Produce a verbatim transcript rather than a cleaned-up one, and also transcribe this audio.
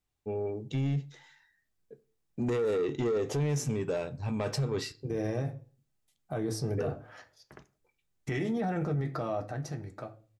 고기, 네, 예, 정했습니다. 한번 맞춰보시죠. 네, 네. 알겠습니다. 개인이 하는 겁니까? 단체입니까?